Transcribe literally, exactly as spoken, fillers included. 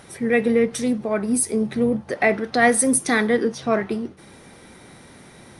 Regulatory bodies include the Advertising Standards Authority.